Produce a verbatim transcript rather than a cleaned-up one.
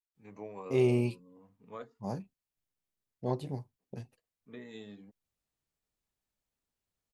Mais bon, heu, Et ouais. ouais? Non, dis-moi. Ouais. Mais